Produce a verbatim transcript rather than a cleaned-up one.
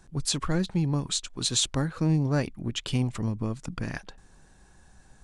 What surprised me most was a sparkling light which came from above the bat.